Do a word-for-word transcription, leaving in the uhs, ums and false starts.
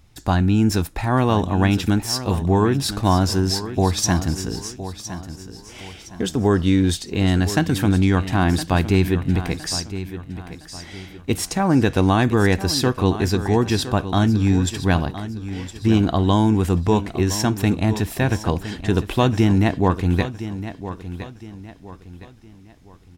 by means of parallel arrangements of words, clauses, or sentences. Here's the word used in a sentence from the New York Times by David Mickix. It's telling that the library at the Circle is a gorgeous but unused relic. Being alone with a book is something antithetical to the plugged-in networking that